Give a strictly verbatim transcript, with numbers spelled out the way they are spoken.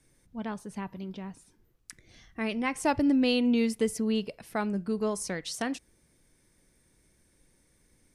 What else is happening, Jess? All right, next up in the main news this week from the Google Search Central.